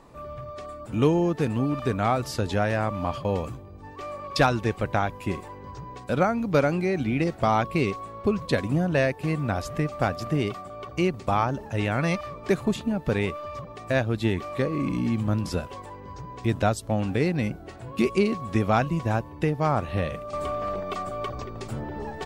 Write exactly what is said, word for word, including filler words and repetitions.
लो ते नूर दे नाल सजाया माहौल, चलदे पटाके, रंग बरंगे लीड़े पा के फुल झड़ियां लैके नसते भजदे ए बाल अयाणे ते खुशियां भरे एहो जे कई मंजर ये दस पाउंडे ने कि ए दिवाली दा त्योहार है।